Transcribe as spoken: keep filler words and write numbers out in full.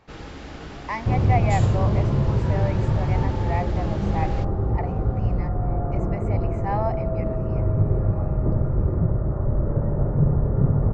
Ángel Gallardo es un museo de historia natural de Rosario, Argentina, especializado en biología.